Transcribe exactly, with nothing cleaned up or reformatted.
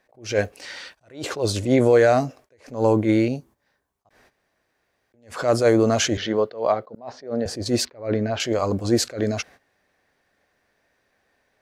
že rýchlosť vývoja technológií vchádzajú do našich životov a ako masívne si získavali naši alebo získali našu